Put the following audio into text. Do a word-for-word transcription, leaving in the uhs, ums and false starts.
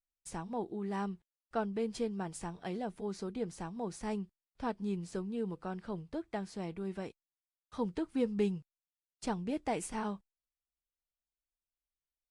sáng màu u lam, còn bên trên màn sáng ấy là vô số điểm sáng màu xanh, thoạt nhìn giống như một con khổng tước đang xòe đuôi vậy. Khổng tước Viêm Bình. Chẳng biết tại sao,